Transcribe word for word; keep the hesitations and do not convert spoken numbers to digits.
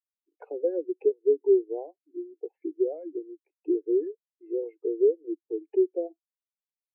Il travaille avec Hervé Gauvin, Denis Porfiga, Yannick Guéret, Georges Goven et Paul Tautain.